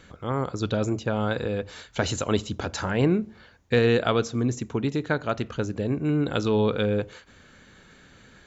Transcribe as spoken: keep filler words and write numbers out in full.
Also da sind ja äh, vielleicht jetzt auch nicht die Parteien, äh, aber zumindest die Politiker, gerade die Präsidenten, also äh,